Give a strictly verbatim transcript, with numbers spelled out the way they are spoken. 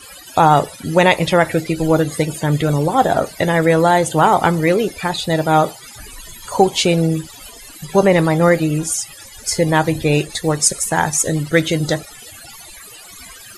uh, when I interact with people, what are the things that I'm doing a lot of? And I realized, wow, I'm really passionate about coaching women and minorities to navigate towards success and bridging different